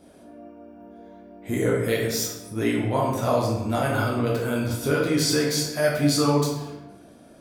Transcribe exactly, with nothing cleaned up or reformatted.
Here is the one thousand nine hundred thirty-sixth episode